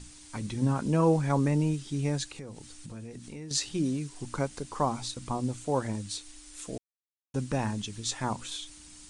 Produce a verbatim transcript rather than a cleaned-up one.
I do not know how many he has killed, but it is he who cut the cross upon the foreheads for the badge of his house.